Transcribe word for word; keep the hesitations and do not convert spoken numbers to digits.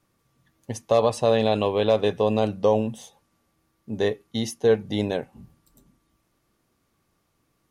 Está basada en la novela de Donald Downes "The Easter Dinner".